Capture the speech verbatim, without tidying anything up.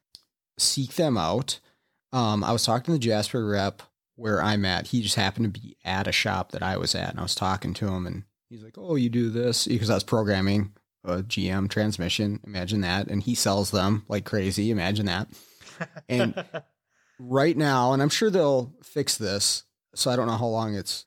seek them out. Um, I was talking to the Jasper rep where I'm at. He just happened to be at a shop that I was at, and I was talking to him, and he's like, oh, you do this? Because I was programming a G M transmission. Imagine that. And he sells them like crazy. Imagine that. And right now, and I'm sure they'll fix this, so I don't know how long it's